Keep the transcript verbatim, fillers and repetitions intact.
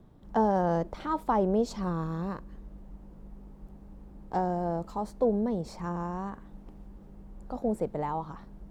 เอ่อถ้าไฟไม่ช้าเอ่อคอสตูมไม่ช้าก็คงเสร็จไปแล้วอะค่ะ